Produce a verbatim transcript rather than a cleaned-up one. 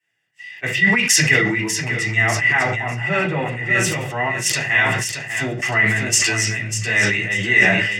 A few weeks ago, we were pointing out how unheard of it is for France to have four prime ministers in barely a year,